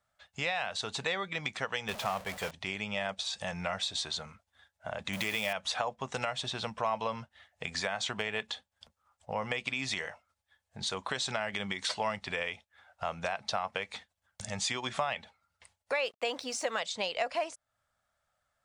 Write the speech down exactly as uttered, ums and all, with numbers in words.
Yeah, so today we're going to be covering the topic of dating apps and narcissism. Uh, do dating apps help with the narcissism problem, exacerbate it, or make it easier? And so Chris and I are going to be exploring today um, that topic and see what we find. Great. Thank you so much, Nate. Okay.